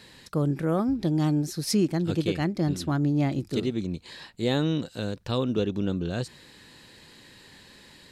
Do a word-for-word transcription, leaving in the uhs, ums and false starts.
gondrong dengan Susi kan, begitu okay. kan, dengan hmm. suaminya itu. Jadi begini, yang uh, tahun dua ribu enam belas